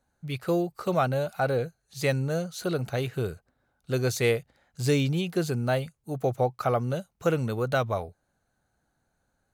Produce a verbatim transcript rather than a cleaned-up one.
बिखौ खोमानो आरो जेननो सोलोंथाइ हो लोगोसे जैनि गोजोननाय उपभग खालामनो फोरोंनोबो दाबाव।